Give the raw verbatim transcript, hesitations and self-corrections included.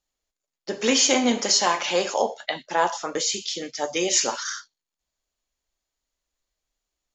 De plysje nimt de saak heech op en praat fan besykjen ta deaslach.